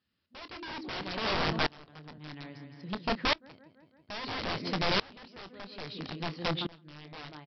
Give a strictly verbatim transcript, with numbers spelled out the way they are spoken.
So he can correct it. To raise your appreciation for this function of my life.